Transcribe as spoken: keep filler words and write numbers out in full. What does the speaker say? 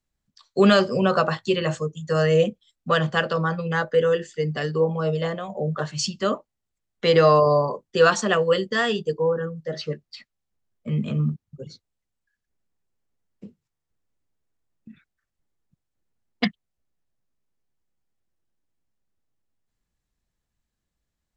Uno, uno capaz quiere la fotito de, bueno, estar tomando un Aperol frente al Duomo de Milano o un cafecito, pero te vas a la vuelta y te cobran un tercio del precio. En, en-